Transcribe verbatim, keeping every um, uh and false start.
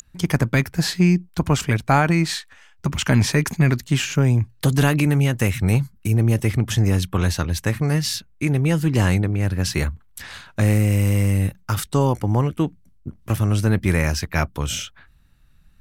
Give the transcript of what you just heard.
και κατ' επέκταση το πώς φλερτάρεις, το πώς κάνεις σεξ στην ερωτική σου ζωή. Το drag είναι μια τέχνη. Είναι μια τέχνη που συνδυάζει πολλές άλλες τέχνες. Είναι μια δουλειά, είναι μια εργασία. Ε, αυτό από μόνο του προφανώς δεν επηρέασε κάπως